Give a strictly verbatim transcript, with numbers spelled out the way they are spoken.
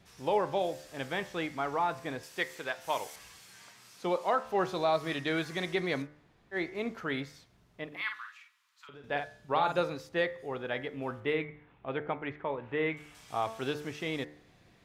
lower bolt, and eventually my rod's gonna stick to that puddle. So what arc force allows me to do is it's gonna give me a very increase in amperage so that that rod doesn't stick or that I get more dig. Other companies call it dig. Uh, for this machine, it's